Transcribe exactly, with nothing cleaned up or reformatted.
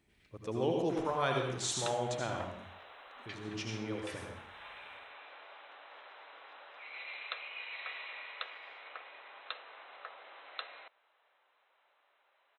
But the local pride of the small town is a genial thing.